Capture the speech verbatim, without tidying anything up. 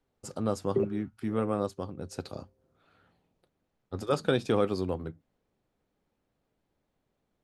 das anders machen, wie, wie will man das machen, et cetera. Also das kann ich dir heute so noch mit.